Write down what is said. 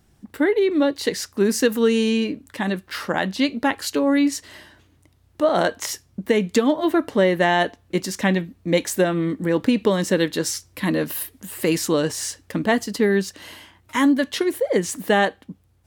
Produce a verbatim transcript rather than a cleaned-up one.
pretty much exclusively kind of tragic backstories, but they don't overplay that. It just kind of makes them real people instead of just kind of faceless competitors. And the truth is that